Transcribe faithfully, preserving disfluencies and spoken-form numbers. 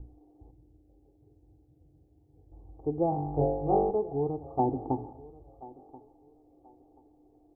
Цыганская свадьба, город Харьков.